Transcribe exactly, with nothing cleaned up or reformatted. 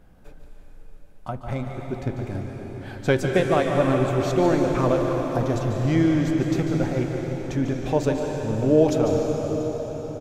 I paint with the tip again. So it's a bit like when I was restoring the palette, I just used the tip of the H to deposit water